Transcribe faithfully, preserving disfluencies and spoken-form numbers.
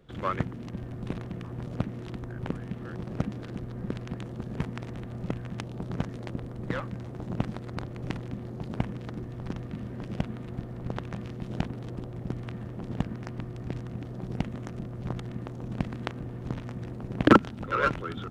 Responding. Yeah. Go ahead, please.